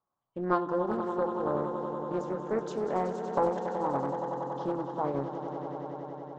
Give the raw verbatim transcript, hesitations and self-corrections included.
In Mongolian folklore, he is referred to as Old Khan, King of Fire.